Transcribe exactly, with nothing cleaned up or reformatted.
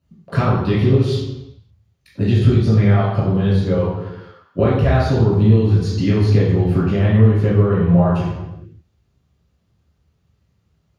kind of ridiculous. They just tweeted something out a couple minutes ago. White Castle reveals its deal schedule for January, February, and March of